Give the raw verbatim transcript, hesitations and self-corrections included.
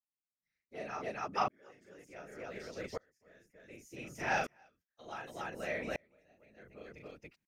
Yeah, and I'll, yeah, and I'll be really really see how the relationship works because they seem to have a lot of similarities when they're both the